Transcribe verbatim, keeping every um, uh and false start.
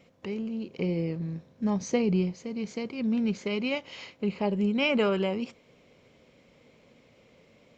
Peli, eh, no, serie, serie, serie, miniserie. El jardinero, ¿la viste?